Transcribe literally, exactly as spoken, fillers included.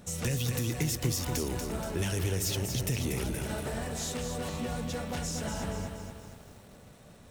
Davide Esposito, la révélation italienne.